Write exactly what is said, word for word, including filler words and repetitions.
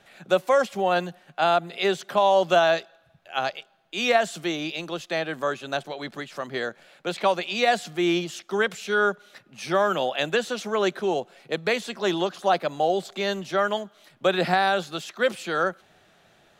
The first one um, is called the uh, E S V, English Standard Version. That's what we preach from here. But it's called the E S V Scripture Journal. And this is really cool. It basically looks like a moleskin journal, but it has the scripture